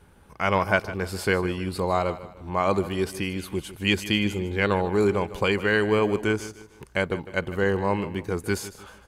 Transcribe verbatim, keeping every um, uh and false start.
I don't have to necessarily use a lot of my other V S Ts, which V S Ts in general really don't play very well with this at the at the very moment, because this